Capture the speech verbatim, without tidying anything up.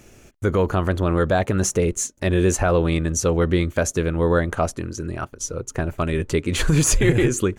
the Gold Conference when we're back in the States, and it is Halloween, and so we're being festive and we're wearing costumes in the office. So it's kind of funny to take each other seriously.